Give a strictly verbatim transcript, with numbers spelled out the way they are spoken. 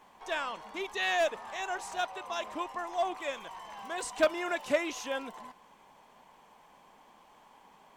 Down, he did! Intercepted by Cooper Logan. Miscommunication.